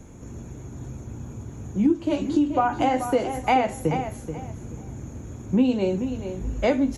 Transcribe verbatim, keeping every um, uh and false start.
You can't keep our assets assets. Meaning, every